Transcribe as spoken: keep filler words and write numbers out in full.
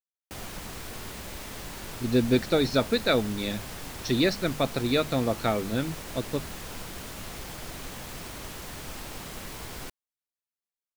Gdyby ktoś zapytał mnie, czy jestem patriotą lokalnym, odpo